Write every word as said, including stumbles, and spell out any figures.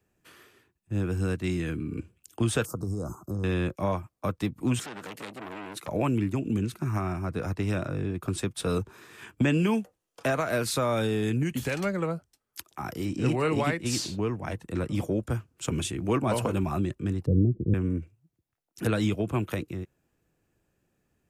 øh, hvad hedder det, øh, udsat for det her. Øh, og, og det udsætter rigtig, rigtig mange mennesker. Over en million mennesker har, har, det, har det her øh, koncept taget. Men nu er der altså øh, nyt... I Danmark, eller hvad? Ej, ikke, worldwide? Ikke, ikke worldwide, eller i Europa, som man siger. Worldwide okay. tror jeg, det er meget mere, men i Danmark. Øh, eller i Europa omkring... Øh,